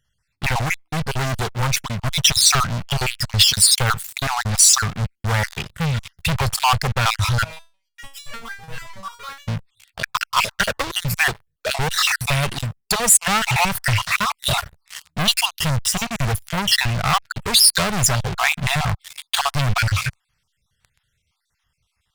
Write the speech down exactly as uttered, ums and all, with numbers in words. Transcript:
you know, we, we believe that once we reach a certain age, we should start feeling a certain way. Hmm. People talk about how I, I believe that that it does not have to happen. We can continue to function and operate. There's studies out right now talking about